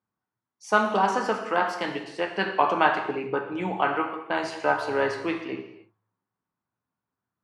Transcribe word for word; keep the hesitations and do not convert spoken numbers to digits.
Some classes of traps can be detected automatically, but new unrecognized traps arise quickly.